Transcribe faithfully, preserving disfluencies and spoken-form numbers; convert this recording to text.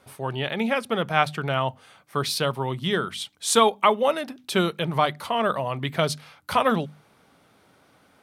California, and he has been a pastor now for several years. So I wanted to invite Connor on because Connor